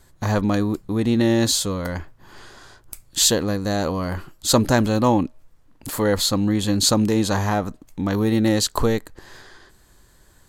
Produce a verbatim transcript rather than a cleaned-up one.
I have my wittiness or shit like that, or sometimes I don't. For some reason, some days I have my wittiness quick,